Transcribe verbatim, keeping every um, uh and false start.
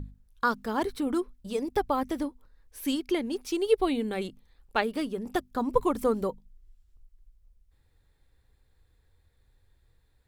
ఆ కారు చూడు ఎంత పాతదో, సీట్లన్నీ చినిగిపోయున్నాయి, పైగా ఎంత కంపు కొడుతోందో.